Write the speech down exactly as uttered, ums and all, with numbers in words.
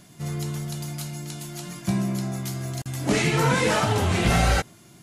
We were young.